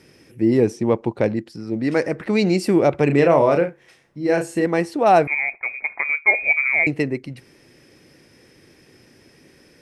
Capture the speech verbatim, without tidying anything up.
ver, assim, o apocalipse zumbi, mas é porque o início, a primeira hora, ia ser mais suave. Entender que